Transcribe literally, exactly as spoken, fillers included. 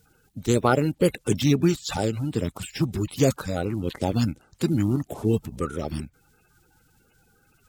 دیوارن پیٹھ عجیبٕے ژھاین ہُند رقص چھُ بھوتیا خیالن وۄتلاوان تہٕ میون خوف بٔڑراوان۔